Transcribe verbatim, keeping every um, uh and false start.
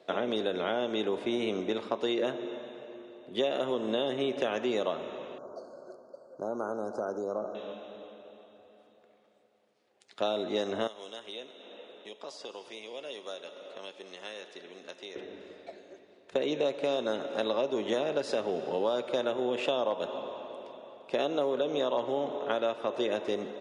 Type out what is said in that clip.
عمل العامل فيهم بالخطيئة جاءه الناهي تعذيرا. ما معنى تعذيرا؟ قال ينهاه نهيا يقصر فيه ولا يبالغ كما في النهاية لابن الأثير. فإذا كان الغد جالسه وواكله وشاربه كأنه لم يره على خطيئة